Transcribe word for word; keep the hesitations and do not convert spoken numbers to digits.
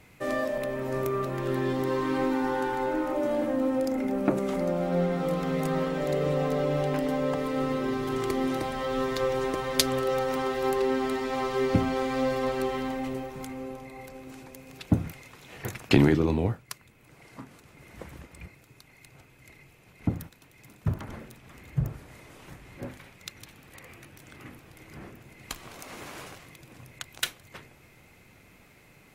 Can you eat a little more?